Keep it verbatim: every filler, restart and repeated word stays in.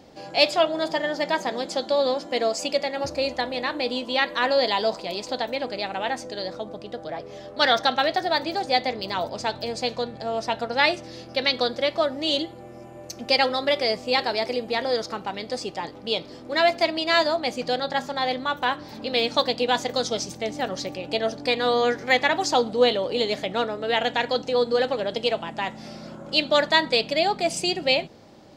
He hecho algunos terrenos de caza, no he hecho todos, pero sí que tenemos que ir también a Meridian, a lo de la logia. Y esto también lo quería grabar, así que lo he dejado un poquito por ahí. Bueno, los campamentos de bandidos ya he terminado. Os, os, os acordáis que me encontré con Neil, que era un hombre que decía que había que limpiarlo de los campamentos y tal. Bien, una vez terminado, me citó en otra zona del mapa y me dijo que qué iba a hacer con su existencia, no sé qué, que nos, que nos retáramos a un duelo. Y le dije, no, no me voy a retar contigo a un duelo porque no te quiero matar. Importante, creo que sirve